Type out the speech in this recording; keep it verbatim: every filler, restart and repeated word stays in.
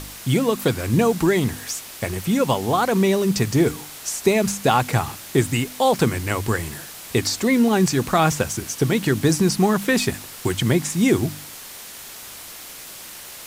You look for the no-brainers, and if you have a lot of mailing to do, Stamps dot com is the ultimate no-brainer. It streamlines your processes to make your business more efficient, which makes you